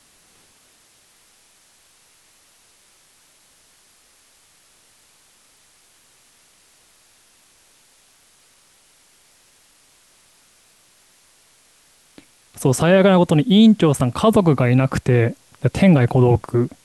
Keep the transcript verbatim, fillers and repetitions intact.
そう、最悪なことに委員長さん家族がいなくて、で天涯孤独。